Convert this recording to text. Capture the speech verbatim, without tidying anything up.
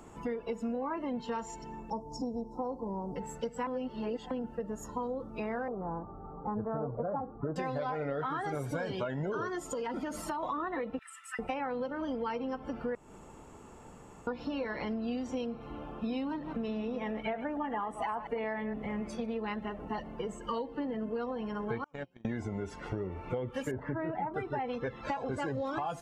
through is more than just a T V program. It's it's actually catering for this whole area. And they're, it's like, they're heaven and earth honestly, I knew honestly, I feel so honored because it's like they are literally lighting up the grid. We're here and using you and me and everyone else out there in, in T V land that, that is open and willing and alive. They can't be using this crew. Don't this crew, everybody that, that wants